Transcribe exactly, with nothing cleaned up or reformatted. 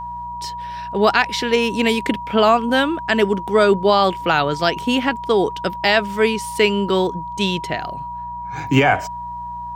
well, actually, you know, you could plant them and it would grow wildflowers. Like, he had thought of every single detail. Yes.